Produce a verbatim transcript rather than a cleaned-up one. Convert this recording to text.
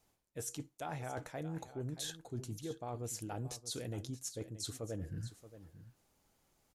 Es gibt daher keinen Grund, kultivierbares Land zu Energiezwecken zu verwenden.